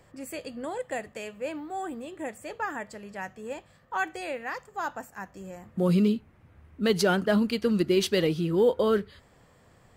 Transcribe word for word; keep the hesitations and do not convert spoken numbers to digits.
जिसे इग्नोर करते हुए मोहिनी घर से बाहर चली जाती है और देर रात वापस आती है। मोहिनी, मैं जानता हूँ कि तुम विदेश में रही हो और